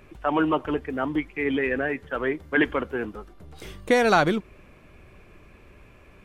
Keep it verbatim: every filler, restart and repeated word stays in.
தமிழ் மக்களுக்கு நம்பிக்கை இல்லை என இச்சபை வெளிப்படுத்துகின்றது. கேரளாவில்